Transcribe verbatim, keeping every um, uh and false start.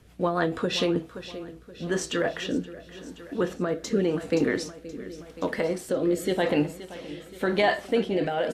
while I'm pushing this direction with my tuning fingers. Okay, so let me see if I can forget thinking about it.